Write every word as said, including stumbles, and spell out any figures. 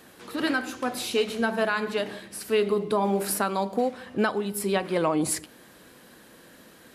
który na przykład siedzi na werandzie swojego domu w Sanoku na ulicy Jagiellońskiej.